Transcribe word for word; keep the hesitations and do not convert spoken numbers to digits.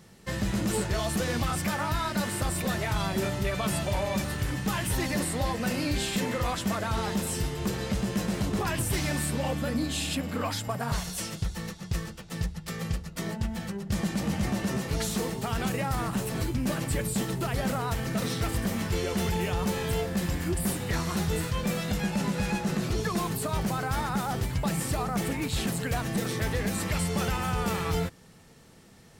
Звезды маскарадов заслоняют небосвод. Польстим, словно нищим грош подать. Польстим, словно нищим грош подать. Шута наряд, надет всегда я рад, торжественный обряд. Свят глупцов парад, позеров ищет взгляд, держитесь, господа.